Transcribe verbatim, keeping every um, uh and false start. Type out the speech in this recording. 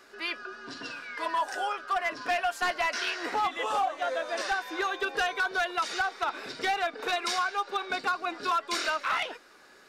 Tip, como Hulk con el pelo Saiyajin. ¡Gilipollas, de verdad! Si hoy yo te gano en la plaza, que eres peruano, pues me cago en toda tu raza. ¡Ay!